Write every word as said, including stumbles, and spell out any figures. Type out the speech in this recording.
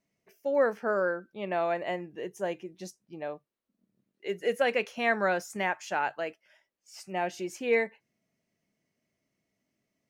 four of her, you know, and, and it's like, just, you know, it's, it's like a camera snapshot. Like now she's here.